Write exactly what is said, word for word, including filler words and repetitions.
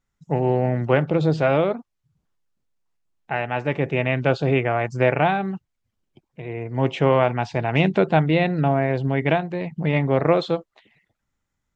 Un buen procesador, además de que tienen doce gigabytes de RAM, eh, mucho almacenamiento también, no es muy grande, muy engorroso.